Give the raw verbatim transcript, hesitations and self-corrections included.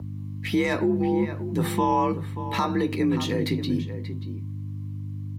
Pierre Ubu, The Fall, Public Image Ltd.